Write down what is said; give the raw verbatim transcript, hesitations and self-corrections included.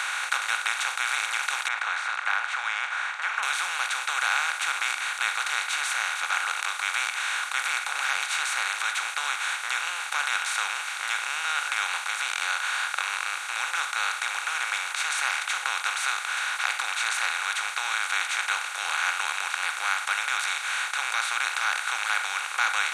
cập nhật đến cho quý vị những thông tin thời sự đáng chú ý, những nội dung mà chúng tôi đã chuẩn bị để có thể chia sẻ và bàn luận với quý vị. Quý vị cũng hãy chia sẻ đến với chúng tôi những quan điểm sống, những điều mà quý vị uh, muốn được uh, tìm một nơi để mình chia sẻ, chút bầu tâm sự. Hãy cùng chia sẻ đến với chúng tôi về chuyển động của Hà Nội một ngày qua có những điều gì thông qua số điện thoại không hai bốn ba bảy